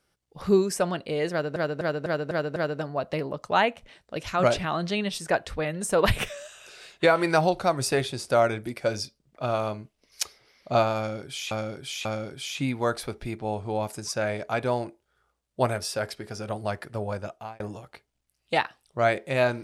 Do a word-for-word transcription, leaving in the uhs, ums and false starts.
who someone is rather than rather than rather than rather than rather than, rather than what they look like. Like how right. challenging, and she's got twins, so like yeah, I mean the whole conversation started because um uh she, uh, she, uh, she works with people who often say, I don't want to have sex because I don't like the way that I look. Yeah. Right. And